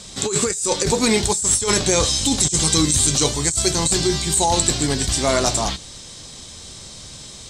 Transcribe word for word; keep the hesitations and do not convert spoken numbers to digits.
Poi questo è proprio un'impostazione per tutti i giocatori di questo gioco, che aspettano sempre il più forte prima di attivare l'attacco.